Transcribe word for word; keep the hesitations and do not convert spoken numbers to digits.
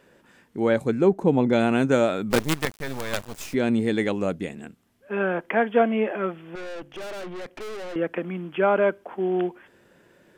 وياخذ لو كومل جانا دا بديدا كل وياخذ شياني هي لقلها بينا كارجاني اف جارا يكي يكمين جارا كو